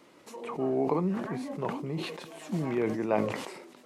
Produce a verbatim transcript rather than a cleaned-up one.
Toren ist noch nicht zu mir gelangt.